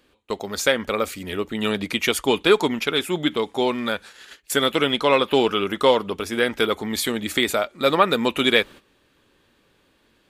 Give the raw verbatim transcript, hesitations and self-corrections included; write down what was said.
come sempre alla fine l'opinione di chi ci ascolta. Io comincerei subito con il senatore Nicola Latorre, lo ricordo, presidente della Commissione Difesa. La domanda è molto diretta.